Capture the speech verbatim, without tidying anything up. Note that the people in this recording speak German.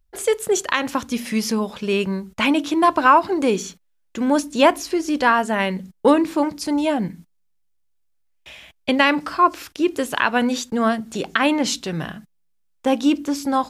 Du kannst jetzt nicht einfach die Füße hochlegen. Deine Kinder brauchen dich. Du musst jetzt für sie da sein und funktionieren. In deinem Kopf gibt es aber nicht nur die eine Stimme. Da gibt es noch